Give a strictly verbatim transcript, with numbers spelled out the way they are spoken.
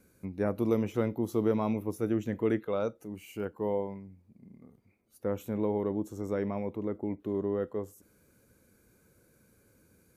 Já tuhle myšlenku v sobě mám v podstatě už několik let, už jako strašně dlouhou dobu, co se zajímám o tuhle kulturu, jako